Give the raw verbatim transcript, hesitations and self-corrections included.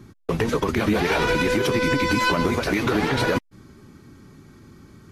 Contento porque había llegado el dieciocho, cuando iba saliendo de mi casa ya